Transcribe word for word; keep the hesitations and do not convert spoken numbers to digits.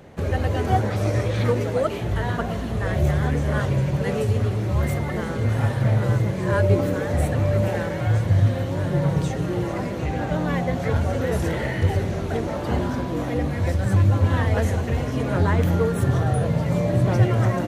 Talagang lungkot at paghihinayang ang naririnig mo sa mga uh, avid fans ng programa. Uh, As life goes on.